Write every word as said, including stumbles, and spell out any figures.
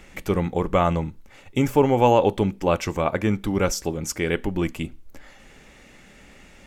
Viktorom Orbánom. Informovala o tom tlačová agentúra Slovenskej republiky.